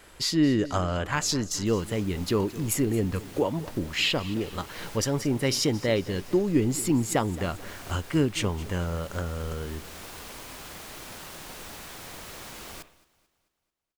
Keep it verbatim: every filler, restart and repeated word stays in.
是呃，它是只有在研究异性恋的光谱上面了。我相信在现代的多元性向的呃各种的呃。